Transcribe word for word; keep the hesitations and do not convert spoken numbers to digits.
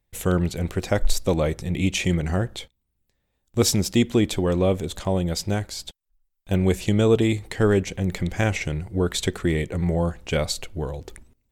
affirms and protects the light in each human heart, listens deeply to where love is calling us next, and with humility, courage, and compassion works to create a more just world.